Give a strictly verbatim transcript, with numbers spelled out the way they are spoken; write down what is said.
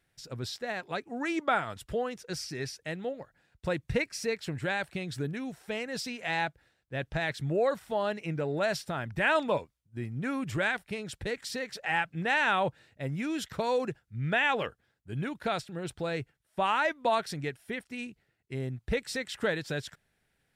of a stat like rebounds, points, assists, and more. Play Pick Six from DraftKings, the new fantasy app that packs more fun into less time. Download the new DraftKings Pick Six app now and use code Maller. The new customers play five bucks and get fifty in Pick Six credits. That's